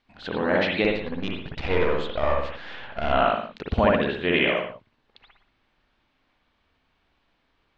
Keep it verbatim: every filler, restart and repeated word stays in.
So we're actually getting to the meat and potatoes of uh, the point of this video.